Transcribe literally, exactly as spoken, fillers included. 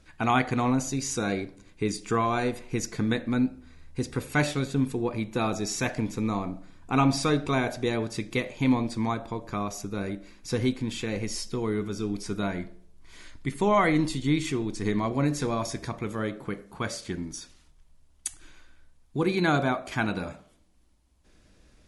And I can honestly say his drive, his commitment, his professionalism for what he does is second to none. And I'm so glad to be able to get him onto my podcast today so he can share his story with us all today. Before I introduce you all to him, I wanted to ask a couple of very quick questions. What do you know about Canada?